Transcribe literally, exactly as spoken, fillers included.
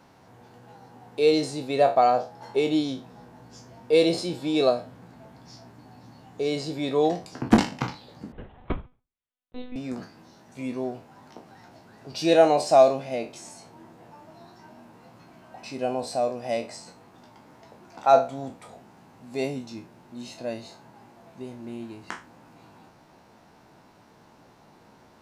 Ele se vira para ele ele se vira ele se virou viu virou o Tiranossauro Rex. O Tiranossauro Rex adulto, verde, listras vermelhas.